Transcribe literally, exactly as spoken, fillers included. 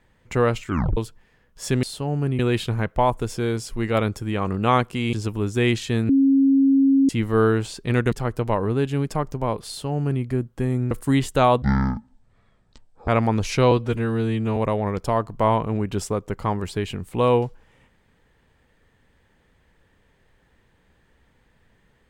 terrestrials, sim- so many simulation hypotheses. We got into the Anunnaki, civilization, multiverse, interdimensional. We talked about religion. We talked about so many good things. Freestyle. Had him on the show. Didn't really know what I wanted to talk about, and we just let the conversation flow.